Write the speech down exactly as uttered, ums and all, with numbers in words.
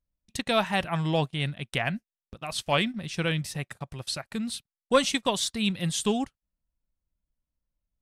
to go ahead and log in again, but that's fine. It should only take a couple of seconds. Once you've got Steam installed,